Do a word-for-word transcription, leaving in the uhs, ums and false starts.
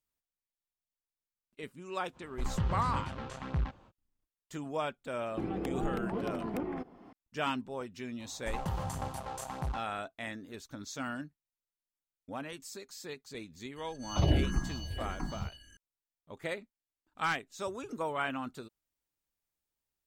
if you like to respond to what uh, you heard uh, John Boyd Junior say uh, and his concern, one eight six six, eight zero one, eight two five five. Okay? All right, so we can go right on to the